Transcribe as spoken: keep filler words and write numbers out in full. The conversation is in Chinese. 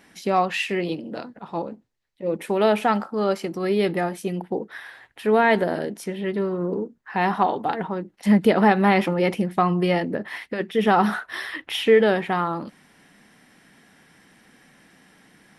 需要适应的。然后就除了上课写作业比较辛苦之外的，其实就还好吧。然后这点外卖什么也挺方便的，就至少吃的上